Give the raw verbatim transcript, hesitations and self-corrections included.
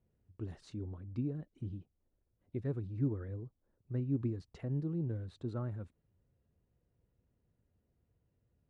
Bless you, my dear E. If ever you are ill, may you be as tenderly nursed as I have